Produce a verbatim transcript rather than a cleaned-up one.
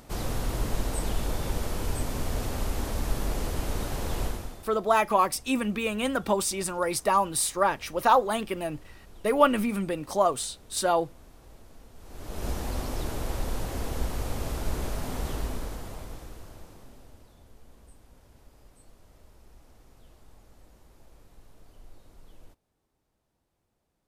For the Blackhawks even being in the postseason race down the stretch. Without Lankinen, they wouldn't have even been close. So,